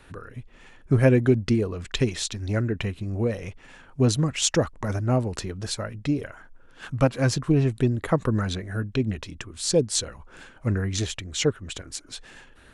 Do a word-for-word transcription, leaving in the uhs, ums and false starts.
Bury, who had a good deal of taste in the undertaking way, was much struck by the novelty of this idea, but as it would have been compromising her dignity to have said so, under existing circumstances,